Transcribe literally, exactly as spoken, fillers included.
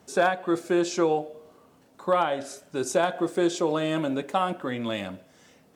sacrificial Christ, the sacrificial lamb and the conquering lamb.